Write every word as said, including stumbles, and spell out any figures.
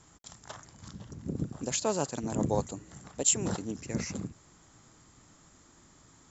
да что завтра на работу почему ты не пьешь